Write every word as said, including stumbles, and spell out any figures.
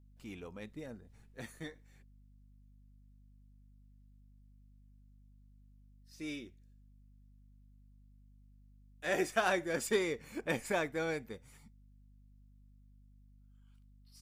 kilo, ¿me entiendes? Sí, exacto, sí, exactamente.